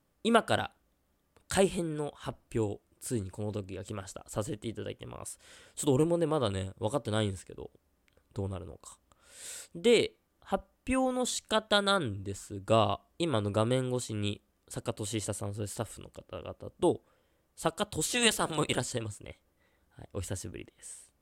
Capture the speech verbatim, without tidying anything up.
今から改編の発表、ついにこの時が来ました。させていただいてます。ちょっと俺もね、まだね、分かってないんですけど、どうなるのか。で、発表の仕方なんですが、今の画面越しに、作家年下さん、それスタッフの方々と、作家年上さんもいらっしゃいますね。はい、お久しぶりです。